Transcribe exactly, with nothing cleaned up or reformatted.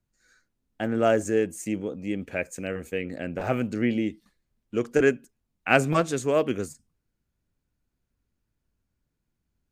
analyze it, see what the impacts and everything. And I haven't really looked at it as much as well because